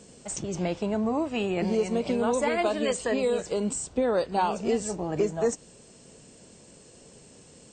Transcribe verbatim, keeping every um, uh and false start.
He's making a movie in, he's in, making in a Los movie, Angeles, but he's here he's, in spirit now. He's miserable. Is, is this